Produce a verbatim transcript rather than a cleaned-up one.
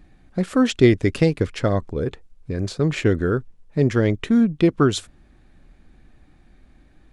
I first ate the cake of chocolate, then some sugar, and drank two dippers.